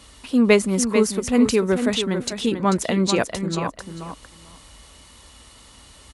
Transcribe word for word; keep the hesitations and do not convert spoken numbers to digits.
Packing business calls for plenty of refreshment to keep one's energy up to the mark.